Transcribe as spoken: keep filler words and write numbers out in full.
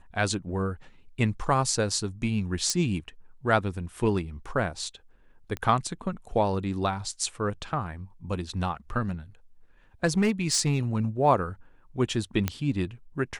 as it were, in process of being received rather than fully impressed. The consequent quality lasts for a time, but is not permanent, as may be seen when water, which has been heated, returns